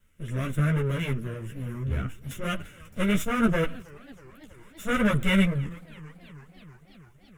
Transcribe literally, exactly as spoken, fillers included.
There's a lot of time and money involved, you know. Yeah. It's not, and it's not about, it's not about getting